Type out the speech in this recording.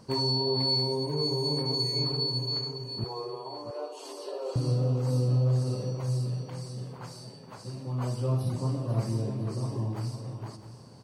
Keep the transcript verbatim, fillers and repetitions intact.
Semua najwa semua tak ada.